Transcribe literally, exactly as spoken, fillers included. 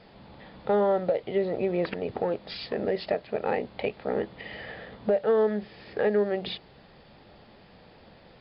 Um, but it doesn't give you as many points. At least that's what I take from it. But, um, I normally just